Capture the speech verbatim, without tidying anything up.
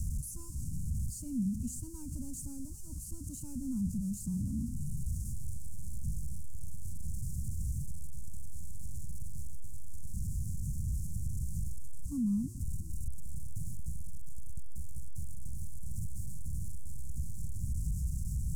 Yoksa şey mi, işten arkadaşlarla mı yoksa dışarıdan arkadaşlarla mı? Tamam.